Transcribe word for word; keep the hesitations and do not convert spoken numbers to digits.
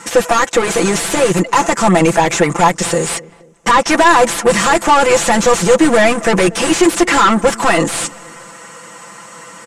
for factories that use safe and ethical manufacturing practices. Pack your bags with high-quality essentials you'll be wearing for vacations to come with Quince.